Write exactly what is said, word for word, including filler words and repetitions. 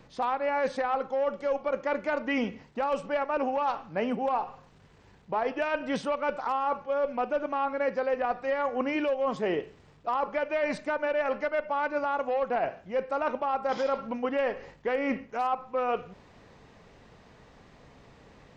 सानिया सियालकोट के ऊपर कर कर दी, क्या उस पर अमल हुआ? नहीं हुआ। भाईजान, जिस वक्त आप मदद मांगने चले जाते हैं उन्हीं लोगों से, आप कहते हैं इसका मेरे हल्के में पांच हजार वोट है, ये तलख बात है। फिर अब मुझे कहीं आप